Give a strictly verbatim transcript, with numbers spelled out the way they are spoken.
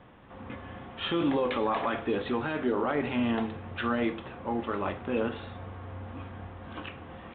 should look a lot like this. You'll have your right hand draped over like this,